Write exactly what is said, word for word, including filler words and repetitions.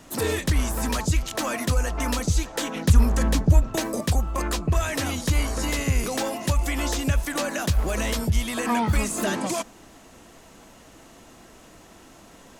Busy machiki twari wala te machiki tumta tupopo kukopa kabana yeye go on for finish na filwala wana ingilile na pesa